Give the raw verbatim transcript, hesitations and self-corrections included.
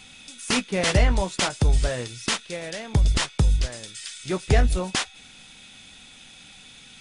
Si queremos Taco Bell, si queremos Taco Bell, yo pienso